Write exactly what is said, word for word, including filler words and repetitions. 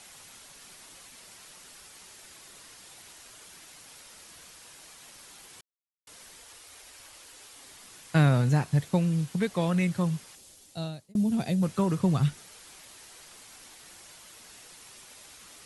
Ờ, dạ thật không không biết có nên không. Ờ, em muốn hỏi anh một câu được không ạ?